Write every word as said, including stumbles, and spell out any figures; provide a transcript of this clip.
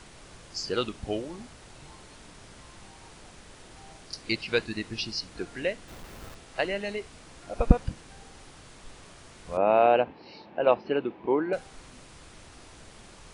celle de Paul. Et tu vas te dépêcher s'il te plaît. Allez, allez, allez. Hop, hop, hop. Voilà. Alors, c'est là de Paul.